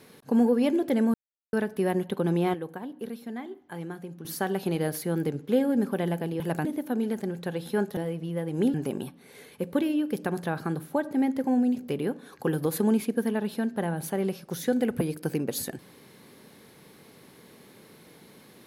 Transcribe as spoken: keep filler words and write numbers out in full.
Como gobierno tenemos que reactivar nuestra economía local y regional, además de impulsar la generación de empleo y mejorar la calidad de las miles de familias de nuestra región tras la vida de mil pandemias. Es por ello que estamos trabajando fuertemente como ministerio con los doce municipios de la región para avanzar en la ejecución de los proyectos de inversión.